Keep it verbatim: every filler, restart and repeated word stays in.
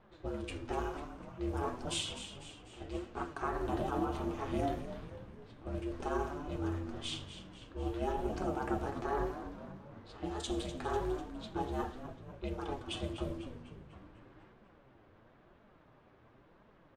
sepuluh juta lima ratus, melimpahkan dari awal sampai akhir sepuluh juta lima ratus. Kemudian untuk obat-obatan saya asumsikan sebanyak lima ratus ribu.